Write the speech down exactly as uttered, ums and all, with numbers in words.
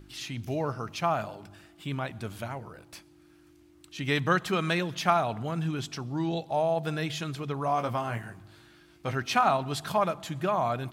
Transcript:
she bore her child, he might devour it. She gave birth to a male child, one who is to rule all the nations with a rod of iron. But her child was caught up to God and